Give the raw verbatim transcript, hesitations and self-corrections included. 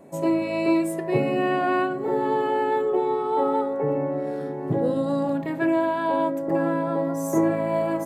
Si zpěvalo, plody vrátka se